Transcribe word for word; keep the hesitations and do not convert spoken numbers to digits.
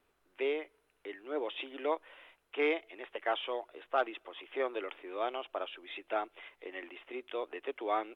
del nuevo siglo, que en este caso está a disposición de los ciudadanos para su visita en el distrito de Tetuán